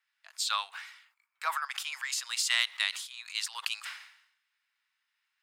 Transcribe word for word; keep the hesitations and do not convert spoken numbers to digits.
And so, Governor McKee recently said that he is looking